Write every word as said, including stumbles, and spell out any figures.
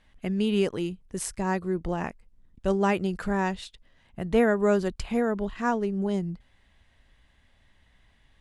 Immediately the sky grew black, the lightning crashed, and there arose a terrible howling wind.